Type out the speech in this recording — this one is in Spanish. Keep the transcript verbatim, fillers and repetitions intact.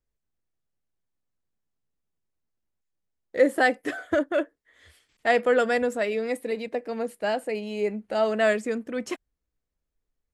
Exacto. Ay, por lo menos ahí un estrellita, ¿cómo estás? Ahí en toda una versión trucha.